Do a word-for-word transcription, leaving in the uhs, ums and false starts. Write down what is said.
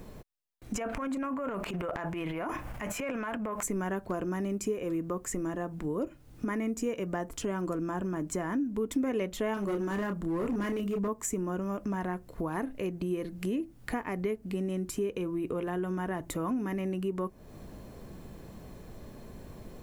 Japuonj nogoro kido abiriyo, achiel mar boksi marakwar manentie e wi boksi marabuor, manentie e bath triangle mar majan, but mbele triangle marabuor manigi boksi moro marakwar e diergi ka adek gi nentie e wi olalo maratong' manenigi boksi